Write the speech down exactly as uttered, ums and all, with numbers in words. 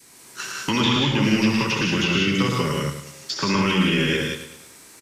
Но на сегодня мы уже прошли большие этапы становления